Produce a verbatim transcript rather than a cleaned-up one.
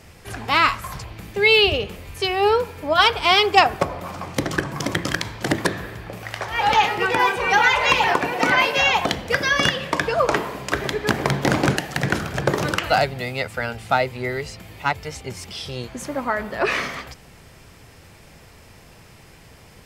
Fast. Three, two, one, and go. I've been doing it for around five years. Practice is key. It's sort of hard though.